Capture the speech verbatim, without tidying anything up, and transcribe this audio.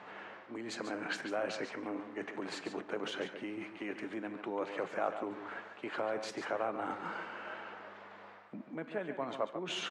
Μίλησαμε στη Λάρισα και για την πολιτιστική πρωτεύουσα εκεί και για τη δύναμη του αρχαίου θεάτρου και είχα έτσι τη χαρά να... Με πιάει λοιπόν ένας παππούς